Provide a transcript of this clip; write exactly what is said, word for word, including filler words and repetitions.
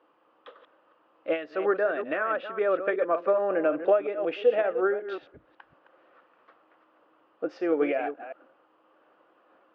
And so we're done. Now I should be able to pick up my phone and unplug it, and we should have root. Let's see what we got.